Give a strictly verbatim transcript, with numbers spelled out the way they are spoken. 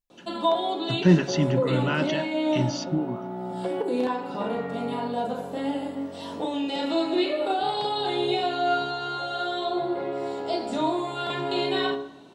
The planet seemed to grow larger and smaller. We are caught up in our love affair. We'll never be royal.